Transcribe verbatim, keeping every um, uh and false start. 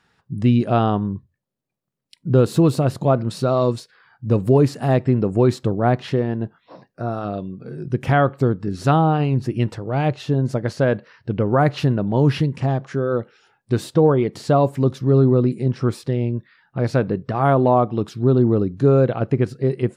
the um, the Suicide Squad themselves, the voice acting, the voice direction, um, the character designs, the interactions. Like I said, the direction, the motion capture, the story itself looks really, really interesting. Like I said, the dialogue looks really, really good. I think it's if